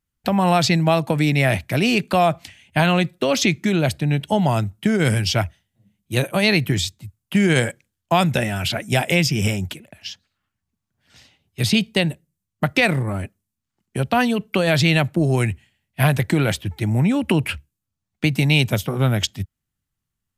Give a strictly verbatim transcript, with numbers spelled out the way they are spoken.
muutaman lasin valkoviiniä ehkä liikaa ja hän oli tosi kyllästynyt omaan työhönsä ja erityisesti työnantajansa ja esihenkilönsä. Ja sitten mä kerroin jotain juttuja ja siinä puhuin ja häntä kyllästytti mun jutut, piti niitä todennäköisesti